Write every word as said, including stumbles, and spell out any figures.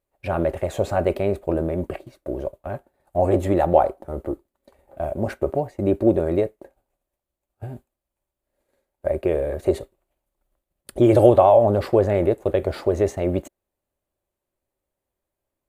J'en mettrais soixante-quinze pour le même prix, supposons. Hein? On réduit la boîte un peu. Euh, moi, je ne peux pas, c'est des pots d'un litre. Hein? Fait que euh, c'est ça. Il est trop tard, on a choisi un litre, il faudrait que je choisisse un huit.